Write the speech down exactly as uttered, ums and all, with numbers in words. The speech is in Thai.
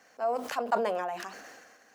แล้วทำตำแหน่งอะไรคะ